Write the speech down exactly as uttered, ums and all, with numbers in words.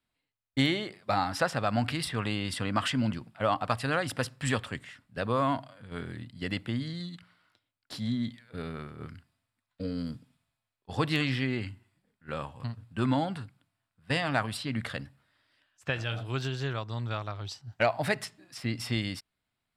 Et ben, ça, ça va manquer sur les, sur les marchés mondiaux. Alors, à partir de là, il se passe plusieurs trucs. D'abord, euh, il y a des pays qui euh, ont redirigé leurs mmh. demandes vers la Russie et l'Ukraine. C'est-à-dire euh, rediriger leurs demandes vers la Russie. Alors, en fait, c'est, c'est,